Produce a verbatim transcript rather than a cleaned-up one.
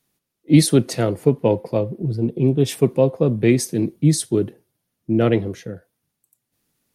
Eastwood Town Football Club was an English football club based in Eastwood, Nottinghamshire.